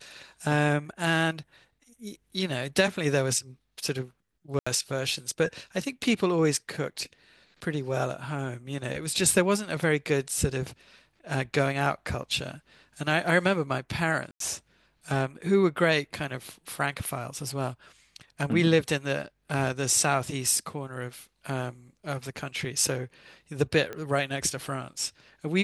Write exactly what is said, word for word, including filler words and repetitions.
Um, and y you know, definitely there were some sort of worse versions, but I think people always cooked pretty well at home. You know, it was just there wasn't a very good sort of uh, going out culture. And I, I remember my parents, um, who were great kind of Francophiles as well, and we lived in the uh, the southeast corner of um, of the country, so the bit right next to France. And we